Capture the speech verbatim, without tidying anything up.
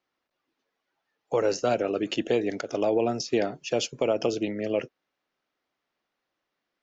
A hores d'ara, la Viquipèdia en català o valencià ja ha superat els vint mil articles.